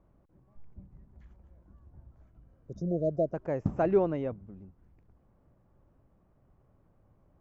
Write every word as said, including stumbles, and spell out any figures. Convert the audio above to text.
Почему вода такая соленая, блин?